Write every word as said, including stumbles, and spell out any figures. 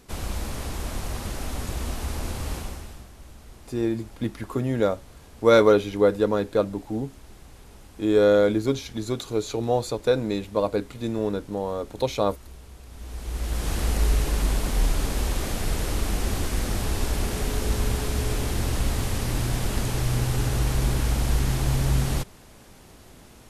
Les les plus connus là. Ouais, voilà, j'ai joué à Diamant et Perle beaucoup. Et euh, les autres, les autres sûrement certaines, mais je me rappelle plus des noms honnêtement. Euh, Pourtant, je suis un.